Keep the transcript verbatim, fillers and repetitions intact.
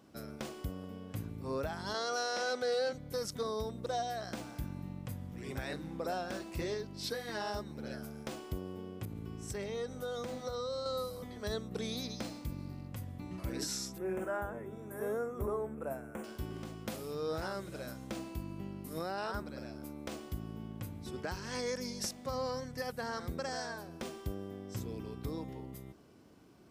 Ora la mente sgombra, rimembra che c'è ambra, se non lo rimembri resterai nell'ombra. Oh ambra, oh ambra, su dai rispondi ad ambra, solo dopo